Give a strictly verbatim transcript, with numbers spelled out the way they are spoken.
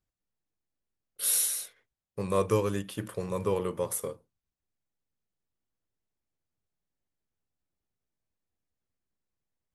On adore l'équipe, on adore le Barça.